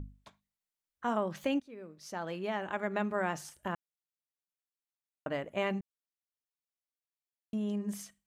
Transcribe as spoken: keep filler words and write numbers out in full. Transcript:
Oh, thank you, Sally. Yeah, I remember us uh, about it. And means